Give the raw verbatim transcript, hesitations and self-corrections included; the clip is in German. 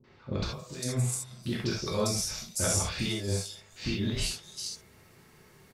Aber trotzdem gibt es uns einfach viel, viel Licht.